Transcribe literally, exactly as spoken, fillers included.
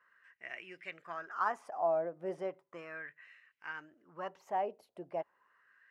Uh, you can call us or visit their um, website to get